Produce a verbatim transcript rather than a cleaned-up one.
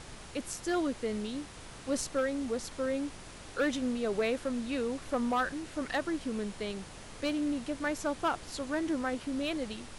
It's still within me, whispering, whispering, urging me away from you, from Martin, from every human thing, bidding me give myself up, surrender my humanity.